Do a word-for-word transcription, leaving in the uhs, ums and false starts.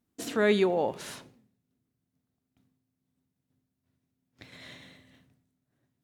throw you off.